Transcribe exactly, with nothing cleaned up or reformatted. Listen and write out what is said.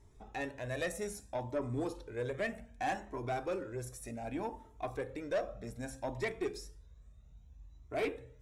an analysis of the most relevant and probable risk scenario affecting the business objectives, right?